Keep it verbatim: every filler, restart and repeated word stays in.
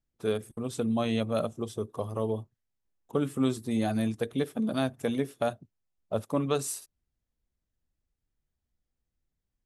فلوس المية بقى، فلوس الكهرباء، كل الفلوس دي يعني التكلفة اللي أنا هتكلفها هتكون بس.